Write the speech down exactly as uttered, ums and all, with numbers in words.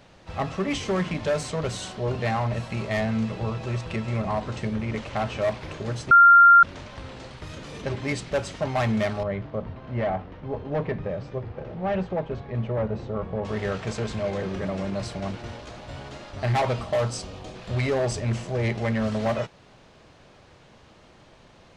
I'm pretty sure he does sort of slow down at the end, or at least give you an opportunity to catch up towards the At least that's from my memory, but yeah, L look at this. Look at this. Might as well just enjoy the surf over here, because there's no way we're going to win this one. And how the cart's wheels inflate when you're in the water.